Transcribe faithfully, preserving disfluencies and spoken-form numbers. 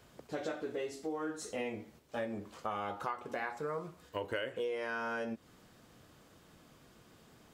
touch up the baseboards and and uh, caulk the bathroom. Okay. And